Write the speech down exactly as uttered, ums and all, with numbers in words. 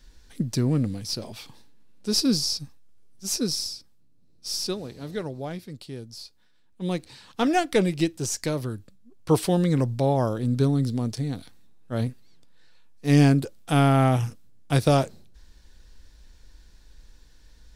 What am I doing to myself? This is, this is silly. I've got a wife and kids. I'm like, I'm not going to get discovered performing in a bar in Billings, Montana, right? And uh, I thought,